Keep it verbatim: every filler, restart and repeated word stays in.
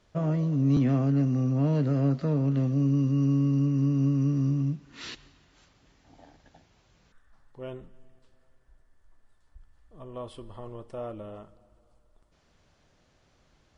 إني أعلم ما لا تعلمون. When Allah subhanahu wa ta'ala